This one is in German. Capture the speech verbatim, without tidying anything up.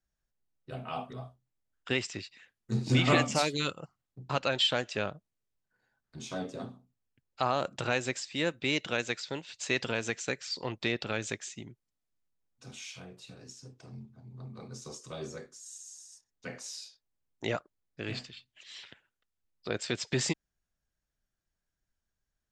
Ja, ein Adler. Richtig. Wie viele Ja, Tage hat ein Schaltjahr? ein Schaltjahr. A drei sechs vier, B drei sechs fünf, C drei sechs sechs und D drei sechs sieben. Das Schaltjahr ist ja dann, dann, dann dann ist das drei sechs sechs. Ja, Ja. richtig. So, jetzt wird's ein bisschen